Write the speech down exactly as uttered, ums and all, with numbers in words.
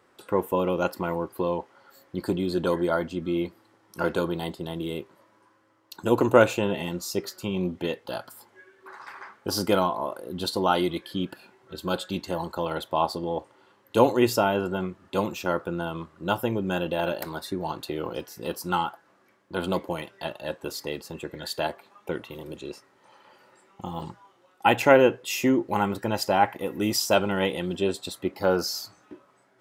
ProPhoto, that's my workflow. You could use Adobe R G B or Adobe nineteen ninety-eight. No compression and sixteen bit depth. This is going to just allow you to keep as much detail and color as possible. Don't resize them, don't sharpen them, nothing with metadata unless you want to. It's it's not, there's no point at, at this stage since you're going to stack thirteen images. Um, I try to shoot when I'm going to stack at least seven or eight images just because